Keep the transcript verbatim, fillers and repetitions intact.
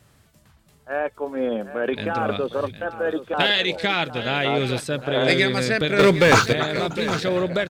Eccomi, eh, Riccardo, sono sempre Riccardo. Eh, Riccardo, dai, io sono sempre... Mi chiama sempre per... Roberto. Eh, ma prima c'avevo Roberto.